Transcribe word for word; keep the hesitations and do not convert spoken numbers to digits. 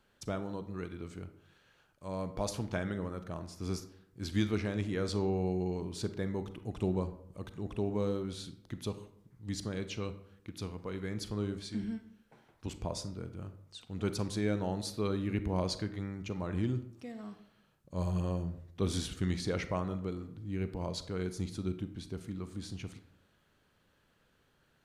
zwei Monaten ready dafür. Äh, passt vom Timing aber nicht ganz. Das heißt, es wird wahrscheinlich eher so September, Oktober. Oktober gibt es auch, wissen wir jetzt schon, gibt es auch ein paar Events von der U F C, mhm. wo es passend ist. Ja. Und jetzt haben sie ja announced, uh, Jiri Prochazka gegen Jamal Hill. Genau. Uh, das ist für mich sehr spannend, weil Jiri Prochazka jetzt nicht so der Typ ist, der viel auf Wissenschaft